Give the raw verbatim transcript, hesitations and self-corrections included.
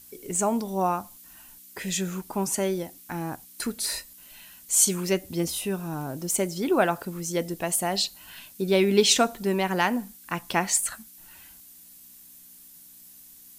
endroits que je vous conseille à toutes, si vous êtes bien sûr de cette ville ou alors que vous y êtes de passage. Il y a eu l'échoppe de Merlan à Castres.